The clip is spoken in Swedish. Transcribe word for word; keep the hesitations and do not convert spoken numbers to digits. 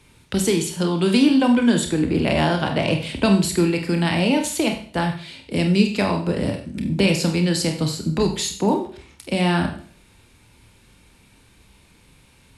precis hur du vill om du nu skulle vilja göra det. De skulle kunna ersätta mycket av det som vi nu sätter Buxbom.